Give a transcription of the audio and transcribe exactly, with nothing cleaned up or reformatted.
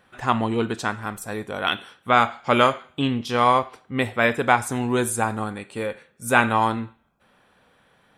تمایل به چند همسری دارن و حالا اینجا محوریت بحثمون روی زنانه که زنان